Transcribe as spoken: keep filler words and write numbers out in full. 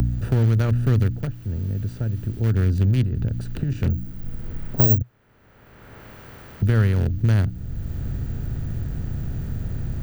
For without further questioning, they decided to order his immediate execution. All of very old man.